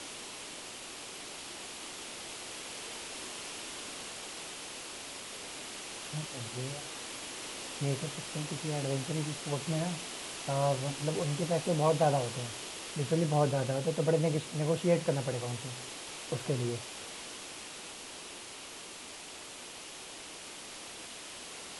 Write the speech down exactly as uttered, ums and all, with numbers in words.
ये कर सकते हैं किसी एडवेंचरस स्पोर्ट्स में ना, अ, मतलब उनके पैसे बहुत ज़्यादा होते हैं, लिटरली बहुत ज़्यादा होते हैं, तो बड़े नेगोशिएट करना पड़ेगा उनसे उसके लिए।